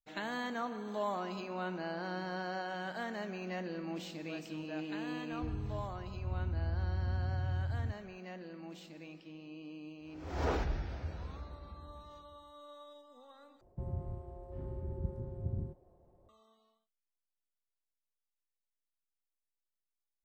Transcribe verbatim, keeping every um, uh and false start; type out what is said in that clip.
سبحان الله وما أنا من المشركين سبحان الله وما أنا من المشركين.